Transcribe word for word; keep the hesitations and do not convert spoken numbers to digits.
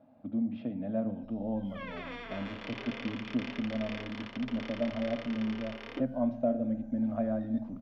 Okuduğum bir şey neler oldu o olmadı yani. Bence keşfet diye bir şey okuduğumdan anlayabilirsiniz. Mesela ben hayatım boyunca hep Amsterdam'a gitmenin hayalini kurdum.